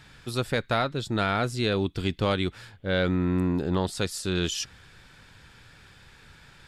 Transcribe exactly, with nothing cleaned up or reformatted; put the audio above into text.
Os afetadas na Ásia, o território, hum, não sei se...